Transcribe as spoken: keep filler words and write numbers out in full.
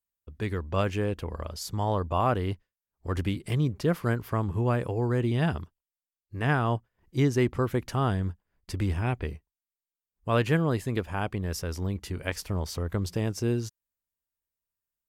a bigger budget or a smaller body, or to be any different from who I already am. Now is a perfect time to be happy. While I generally think of happiness as linked to external circumstances,